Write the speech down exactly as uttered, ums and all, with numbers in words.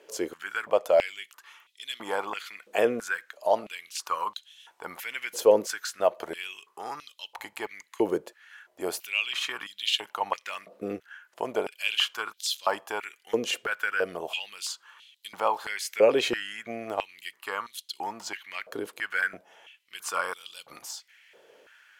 sich wieder beteiligt in dem jährlichen N S E C-Andenkstag, dem fünfundzwanzigsten April, und abgegeben Covid, die australische jüdische Kommandanten von der ersten, zweiten und späteren Milchames, in welcher australische Jiden haben gekämpft und sich Makrif gewähnt mit seinen Lebens.